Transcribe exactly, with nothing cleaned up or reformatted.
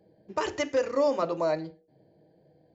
Parte per Roma domani.